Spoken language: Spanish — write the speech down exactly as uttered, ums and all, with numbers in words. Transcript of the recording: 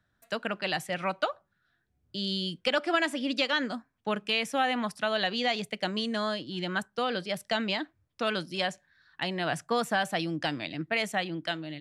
Creo que las he roto y creo que van a seguir llegando porque eso ha demostrado la vida y este camino y demás. Todos los días cambia, todos los días hay nuevas cosas, hay un cambio en la empresa, hay un cambio en el